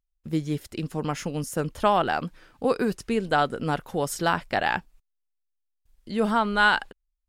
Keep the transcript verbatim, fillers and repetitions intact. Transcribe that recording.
vid Giftinformationscentralen och utbildad narkosläkare. Johanna,